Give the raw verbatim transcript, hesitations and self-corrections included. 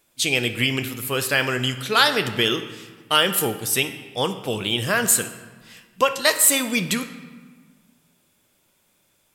reaching an agreement for the first time on a new climate bill, I'm focusing on Pauline Hanson. But let's say we do